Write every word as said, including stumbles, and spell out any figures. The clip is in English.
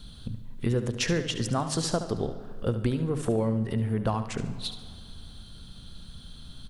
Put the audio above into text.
is that the Church is not susceptible of being reformed in her doctrines.